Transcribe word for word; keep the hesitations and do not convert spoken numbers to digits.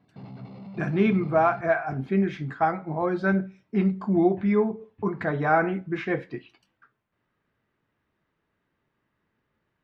Daneben war er an finnischen Krankenhäusern in Kuopio und Kajaani beschäftigt.